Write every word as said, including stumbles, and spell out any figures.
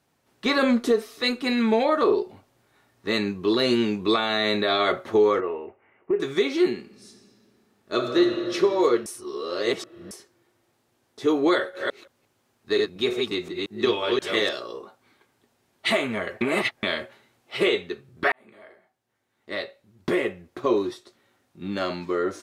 Get 'em to thinking mortal, then bling blind our portal with visions of the chored slit to work the gifted doortel, hanger, head banger at bedpost number